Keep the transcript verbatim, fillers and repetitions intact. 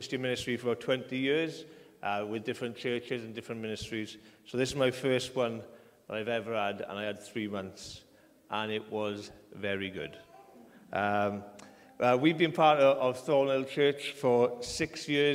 ministry for about twenty years uh, with different churches and different ministries. So this is my first one that I've ever had, and I had three months, and it was very good. Um, uh, we've been part of, of Thornhill Church for six years.